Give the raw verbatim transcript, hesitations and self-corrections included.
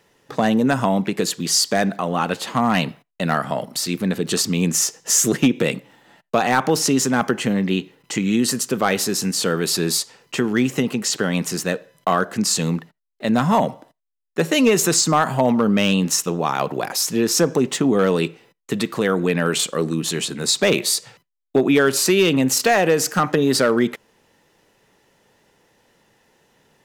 playing in the home because we spend a lot of time in our homes, even if it just means sleeping. But Apple sees an opportunity to use its devices and services to rethink experiences that are consumed in the home. The thing is, the smart home remains the Wild West. It is simply too early to declare winners or losers in the space. What we are seeing instead is companies are rec-